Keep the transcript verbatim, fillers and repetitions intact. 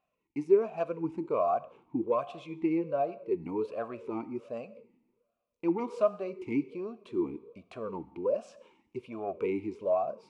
Is there a heaven with a God who watches you day and night and knows every thought you think? And will someday take you to eternal bliss if you obey his laws?